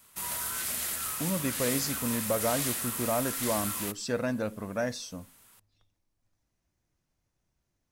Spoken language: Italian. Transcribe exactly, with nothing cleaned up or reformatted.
Uno dei paesi con il bagaglio culturale più ampio si arrende al progresso?